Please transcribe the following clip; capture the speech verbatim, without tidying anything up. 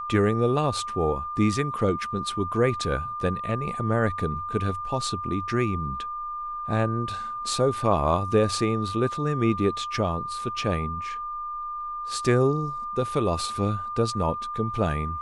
During the last war, these encroachments were greater than any American could have possibly dreamed, and so far there seems little immediate chance for change. Still, the philosopher does not complain.